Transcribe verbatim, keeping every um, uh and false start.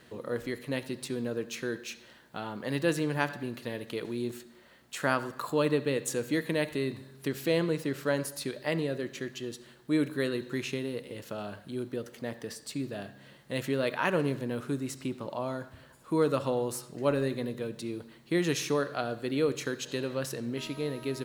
or if you're connected to another church, um, and it doesn't even have to be in Connecticut. We've traveled quite a bit. So if you're connected through family, through friends, to any other churches, we would greatly appreciate it if uh, you would be able to connect us to that. And if you're like, I don't even know who these people are, who are the Hulls, what are they going to go do? Here's a short uh, video a church did of us in Michigan. It gives